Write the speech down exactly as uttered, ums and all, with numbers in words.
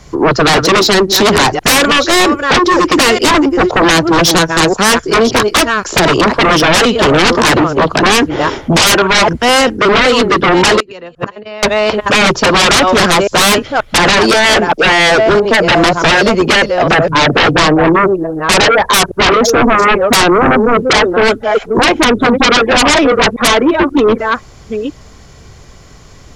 متوجه بشن چی هست. در واقع اون چیزی که در این حکومت مشخص هست اینه که اکثر این پروژه هایی که اینا تعریف میکنن در واقع به نوعی به دنبال گرفتن اعتباراتی هستن برای اون که به مسائل دیگه بپردازن، برای افزایش قانون بودجه و همچنین پروژه هایی و تعریفی